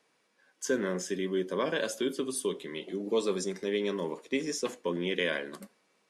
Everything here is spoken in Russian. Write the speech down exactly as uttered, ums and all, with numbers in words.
Цены на сырьевые товары остаются высокими, и угроза возникновения новых кризисов вполне реальна.